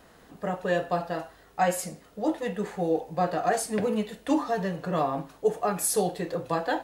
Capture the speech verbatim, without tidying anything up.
prepare butter icing. What we do for butter icing, we need two hundred grams of unsalted butter